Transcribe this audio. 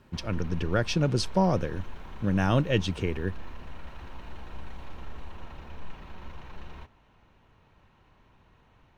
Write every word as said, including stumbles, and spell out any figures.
under the direction of his father, renowned educator